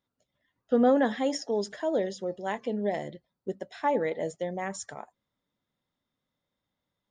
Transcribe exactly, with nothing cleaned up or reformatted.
Pomona High School's colors were black and red, with the pirate as their mascot.